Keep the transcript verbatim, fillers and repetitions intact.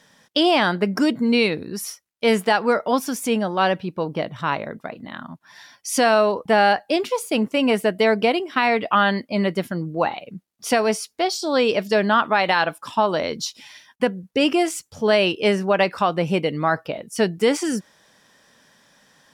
And the good news is that we're also seeing a lot of people get hired right now. So the interesting thing is that they're getting hired on in a different way. So especially if they're not right out of college, the biggest play is what I call the hidden market. So this is